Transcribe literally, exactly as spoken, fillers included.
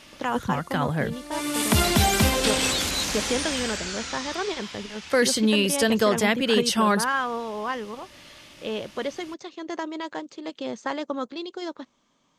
trabajar como clínica, pero yo, yo siento que yo no tengo estas herramientas. Yo, First yo sí News Donegal deputy charged. O algo. Eh, por eso hay mucha gente también acá en Chile que sale como clínico y después